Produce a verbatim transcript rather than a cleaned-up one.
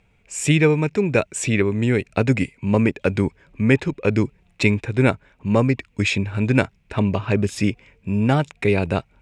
ꯁꯤꯔꯕ ꯃꯇꯨꯡꯗ ꯁꯤꯔꯕ ꯃꯤꯑꯣꯏ ꯑꯗꯨꯒꯤ ꯃꯃꯤꯠ ꯑꯗꯨ ꯃꯤꯠꯊꯨꯞ ꯑꯗꯨ ꯆꯤꯡꯊꯗꯨꯅ ꯃꯃꯤꯠ ꯎꯏꯁꯤꯟꯍꯟꯗꯨꯅ ꯊꯝꯕ ꯍꯥꯏꯕꯁꯤ ꯅꯥꯠ ꯀꯌꯥꯗ